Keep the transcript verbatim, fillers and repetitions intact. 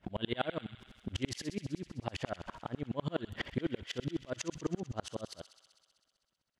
मलयाळम, जेसरी द्वीप भाषा आणि महल ह्यो लक्षद्वीपाच्यो प्रमुख भासो आसात.